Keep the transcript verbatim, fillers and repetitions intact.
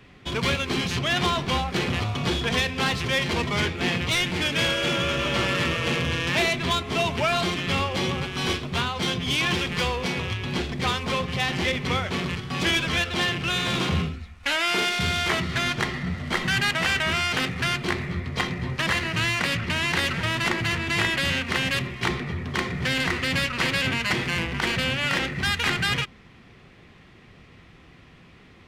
They're willing to swim or walk. They're heading right straight for Birdland in canoes. Hey, they want the world to know. A thousand years ago, the Congo cats gave birth to the rhythm and blues.